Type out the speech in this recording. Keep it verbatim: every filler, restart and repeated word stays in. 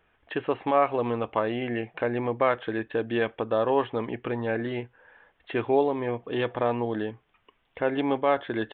Ці са смаглымі напаілі, калі мы бачылі цябе падарожным і прынялі, ці голымі і апранулі. Калі мы бачылі